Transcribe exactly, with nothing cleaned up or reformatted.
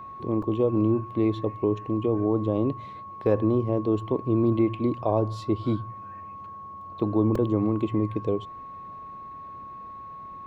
तो उनको जो अब न्यू प्लेस ऑफ पोस्टिंग जो वो ज्वाइन करनी है दोस्तों इमीडिएटली आज से ही। तो government of Jammu and Kashmir की तरफ से